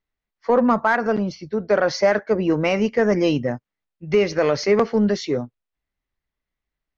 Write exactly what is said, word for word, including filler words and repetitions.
Forma part de l'Institut de Recerca Biomèdica de Lleida des de la seva fundació.